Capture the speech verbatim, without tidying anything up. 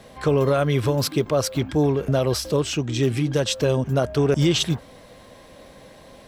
kolorami wąskie paski pól na Roztoczu, gdzie widać tę naturę. Jeśli